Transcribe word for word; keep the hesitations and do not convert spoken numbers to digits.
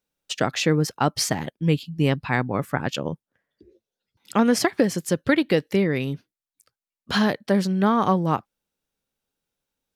structure was upset, making the empire more fragile. On the surface, it's a pretty good theory, but there's not a lot